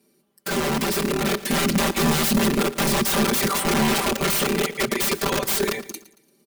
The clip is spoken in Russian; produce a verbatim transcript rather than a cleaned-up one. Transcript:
Коломбо занимает твердую и неизменную позицию на всех форумах в отношении этой ситуации.